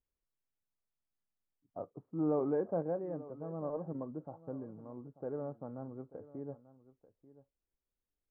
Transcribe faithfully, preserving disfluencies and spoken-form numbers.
اصل لو لقيتها غالية انت فاهم، انا اروح المالديف احسن لي. المالديف تقريبا اسمع انها من غير تأشيرة.